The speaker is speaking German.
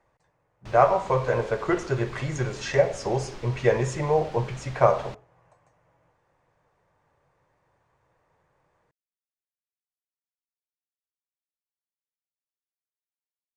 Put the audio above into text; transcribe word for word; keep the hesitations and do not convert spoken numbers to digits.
Darauf folgte eine verkürzte Reprise des Scherzos in Pianissimo und Pizzicato.